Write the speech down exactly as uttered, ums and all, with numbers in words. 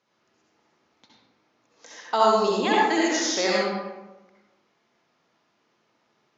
А у меня совершен.